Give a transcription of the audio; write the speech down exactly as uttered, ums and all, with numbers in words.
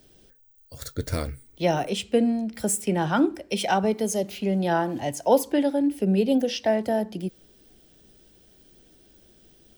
auch getan? Ja, ich bin Christina Hank. Ich arbeite seit vielen Jahren als Ausbilderin für Mediengestalter, Digi-